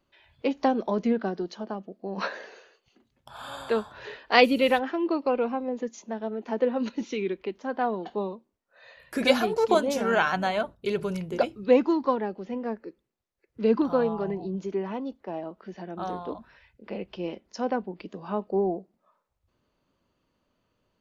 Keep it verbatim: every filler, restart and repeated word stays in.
일단 어딜 가도 쳐다보고 또 아이들이랑 한국어로 하면서 지나가면 다들 한 번씩 이렇게 쳐다보고 그게 그런 게 있긴 한국어인 줄을 해요. 아나요? 일본인들이? 그러니까 외국어라고 생각, 외국어인 거는 어, 인지를 하니까요. 그 사람들도. 어, 그러니까 이렇게 쳐다보기도 하고